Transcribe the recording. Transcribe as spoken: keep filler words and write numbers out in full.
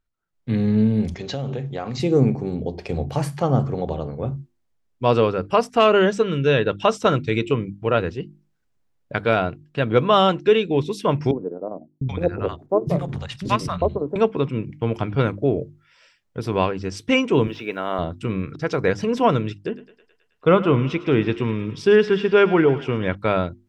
음, 괜찮은데? 양식은 그럼 어떻게 뭐 파스타나 그런 거 말하는 거야? 맞아, 맞아. 파스타를 했었는데 일단 파스타는 되게 좀 뭐라 해야 되지? 약간 그냥 면만 끓이고 소스만 부으면 되잖아. 부으면 생각보다, 되잖아. 생각보다 쉽지. 파스타는 생각보다 좀 너무 간편했고 그래서 막 이제 스페인 쪽 음식이나 좀 살짝 내가 생소한 음식들 그런 좀 음식들 이제 좀 슬슬 시도해 보려고 좀 약간